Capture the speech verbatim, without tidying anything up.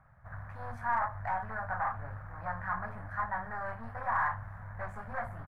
พี่ชอบแอดเรือตลอดเลยหนูยังทำไม่ถึงขั้นนั้นเลยพี่ก็อย่าไปซีเรียสสิ